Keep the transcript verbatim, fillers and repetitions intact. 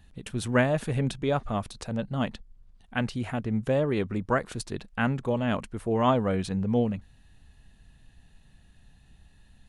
It was rare for him to be up after ten at night, and he had invariably breakfasted and gone out before I rose in the morning.